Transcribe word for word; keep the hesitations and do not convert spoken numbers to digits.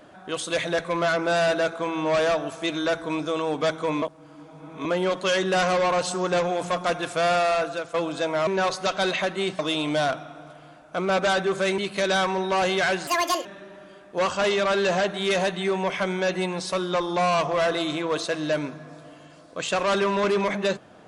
يصلح لكم أعمالكم ويغفر لكم ذنوبكم، من يطع الله ورسوله فقد فاز فوزا عظيما. إن أصدق الحديث عظيما. أما بعد، فإن كلام الله عز وجل، وخير الهدي هدي محمد صلى الله عليه وسلم، وشر الأمور محدثة،